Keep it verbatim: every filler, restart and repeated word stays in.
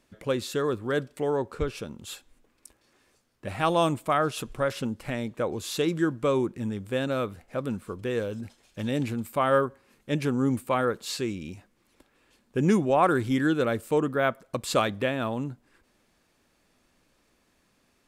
Placed there with red floral cushions. The Halon fire suppression tank that will save your boat in the event of, heaven forbid, an engine fire, engine room fire at sea. The new water heater that I photographed upside down.